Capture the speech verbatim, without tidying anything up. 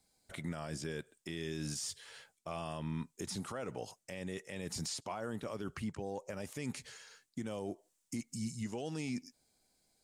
recognize it is um, it's incredible, and it and it's inspiring to other people. And I think, you know, it, you've only